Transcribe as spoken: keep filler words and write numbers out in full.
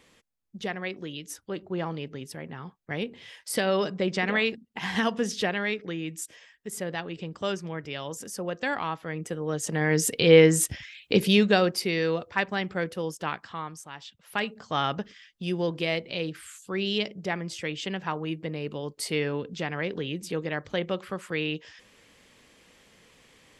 generate leads. Like we all need leads right now, right? So they generate, yeah. help us generate leads so that we can close more deals. So what they're offering to the listeners is if you go to pipelineprotools.com slash fight club, you will get a free demonstration of how we've been able to generate leads. You'll get our playbook for free.